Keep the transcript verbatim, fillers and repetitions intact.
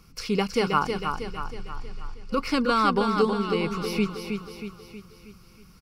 trilatéral. Le Kremlin abandonne les poursuites.